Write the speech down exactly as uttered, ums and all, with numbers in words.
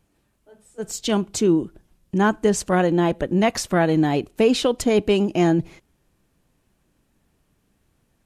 Let's, let's jump to not this Friday night, but next Friday night, facial taping and